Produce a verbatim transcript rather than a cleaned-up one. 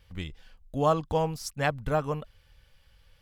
Qualcomm Snapdragon